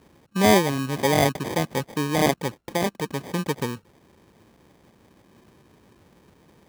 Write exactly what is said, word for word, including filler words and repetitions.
Merlin was allowed to suffer through lack of practical sympathy.